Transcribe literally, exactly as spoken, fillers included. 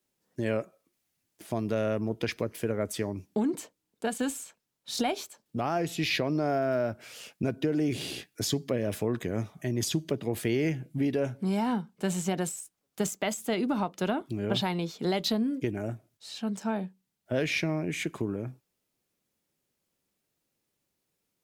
Ja, von der Motorsportföderation. Und? Das ist schlecht? Nein, es ist schon äh, natürlich ein super Erfolg. Ja. Eine super Trophäe wieder. Ja, das ist ja das, das Beste überhaupt, oder? Ja. Wahrscheinlich. Legend. Genau. Ist schon toll. Ja, ist schon, ist schon cool, ja.